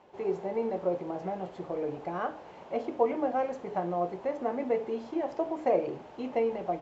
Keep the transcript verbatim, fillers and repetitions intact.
της δεν είναι προετοιμασμένος ψυχολογικά, έχει πολύ μεγάλες πιθανότητες να μην πετύχει αυτό που θέλει. Είτε είναι